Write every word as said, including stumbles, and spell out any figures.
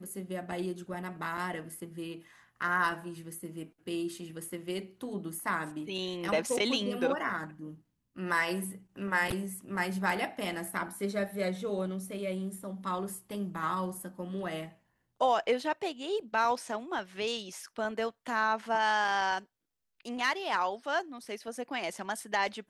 você vê a Baía de Guanabara, você vê aves, você vê peixes, você vê tudo, sabe? Sim, É um deve ser pouco lindo. demorado, mas, mas, mas vale a pena, sabe? Você já viajou? Eu não sei aí em São Paulo se tem balsa, como é. Ó, eu já peguei balsa uma vez quando eu tava em Arealva, não sei se você conhece, é uma cidade